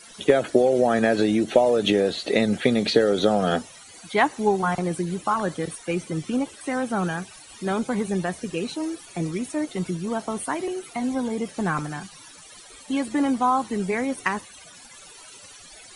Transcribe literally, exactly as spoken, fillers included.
Jeff Woolwine as a ufologist in Phoenix, Arizona. Jeff Woolwine is a ufologist based in Phoenix, Arizona, known for his investigations and research into U F O sightings and related phenomena. He has been involved in various aspects